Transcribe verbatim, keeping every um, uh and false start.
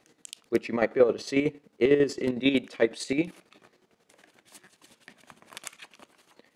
which you might be able to see is indeed Type C.